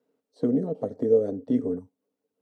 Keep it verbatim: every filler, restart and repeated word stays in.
Se unió al partido de Antígono.